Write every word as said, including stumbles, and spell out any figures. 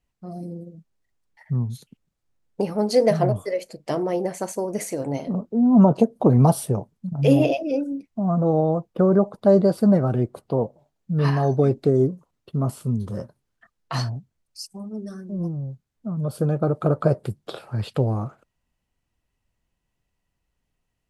うん、うん。日本人で話せる人ってあんまいなさそうですよね。うん、まあ結構いますよ。あの、ええ、あの、協力隊でセネガル行くとみんな覚えてきますんで、あ、はい。そうなんだ。うん。あの、セネガルから帰ってきた人は